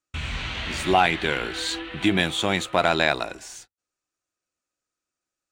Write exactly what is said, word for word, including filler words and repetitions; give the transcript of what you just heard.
Sliders, dimensões paralelas.